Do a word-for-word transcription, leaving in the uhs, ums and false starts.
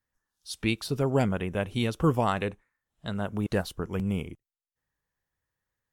speaks of the remedy that he has provided and that we desperately need.